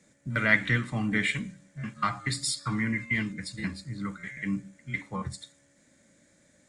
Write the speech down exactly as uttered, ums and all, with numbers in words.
The Ragdale Foundation, an artists' community and residence, is located in Lake Forest.